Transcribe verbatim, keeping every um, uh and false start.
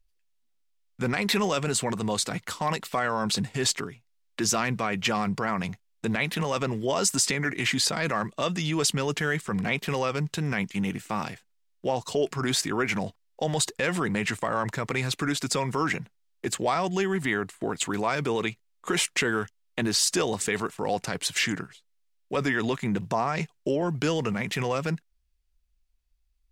The nineteen eleven is one of the most iconic firearms in history. Designed by John Browning, the nineteen eleven was the standard issue sidearm of the U S military from nineteen eleven to nineteen eighty-five. While Colt produced the original, almost every major firearm company has produced its own version. It's wildly revered for its reliability, crisp trigger, and is still a favorite for all types of shooters. Whether you're looking to buy or build a nineteen eleven,